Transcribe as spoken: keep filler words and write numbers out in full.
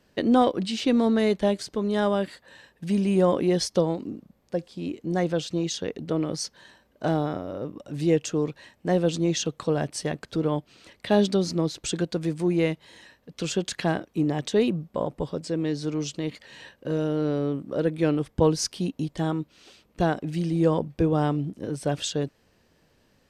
No, dzisiaj mamy, tak jak wspomniałam, Wilio jest to taki najważniejszy do nas e, wieczór, najważniejsza kolacja, którą każdy z nas przygotowuje troszeczkę inaczej, bo pochodzimy z różnych e, regionów Polski i tam ta Wilio była zawsze